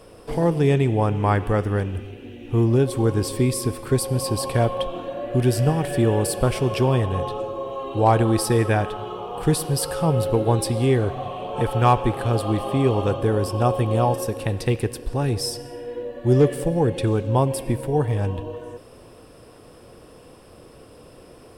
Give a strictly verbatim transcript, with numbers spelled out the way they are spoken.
Hardly anyone, my brethren, who lives where this feast of Christmas is kept, who does not feel a special joy in it. Why do we say that Christmas comes but once a year, if not because we feel that there is nothing else that can take its place? We look forward to it months beforehand.